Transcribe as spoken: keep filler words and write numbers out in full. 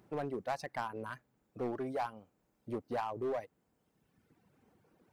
วันหยุดราชการนะรู้หรือยังหยุดยาวด้วย